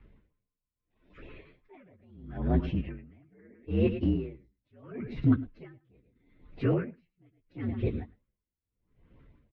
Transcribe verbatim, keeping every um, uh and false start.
I want you to remember, it is George McKinnon. George McKinnon.